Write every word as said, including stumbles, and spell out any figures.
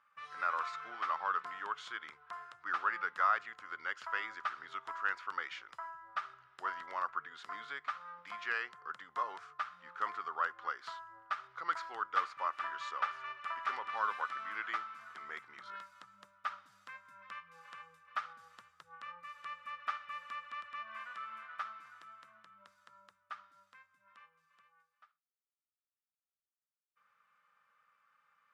And at our school in the heart of New York City, we are ready to guide you through the next phase of your musical transformation. Whether you want to produce music, D J, or do both, you've come to the right place. Come explore Dubspot for yourself. Become a part of our community and make music.